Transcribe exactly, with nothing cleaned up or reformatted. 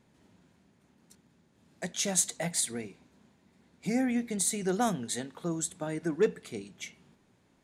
A chest X-ray. Here you can see the lungs enclosed by the rib cage.